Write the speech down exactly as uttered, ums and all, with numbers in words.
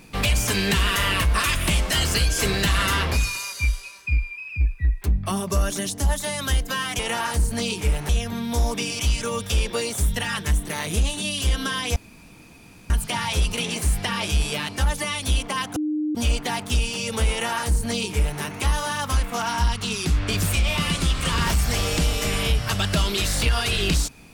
О боже, что же мы твари разные. Им убери руки быстро. Настроение мое игристое. Я тоже не такой, не такие мы разные. Над головой флаги, и все они красные. А потом еще и